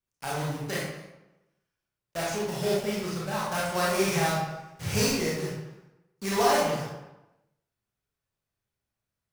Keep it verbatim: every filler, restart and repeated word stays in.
I wouldn't think. That's what the whole thing was about. That's why Ahab hated Elijah.